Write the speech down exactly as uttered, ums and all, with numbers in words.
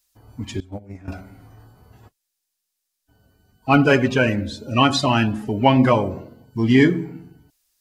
which is what we have. I'm David James, and I've signed for one goal. Will you?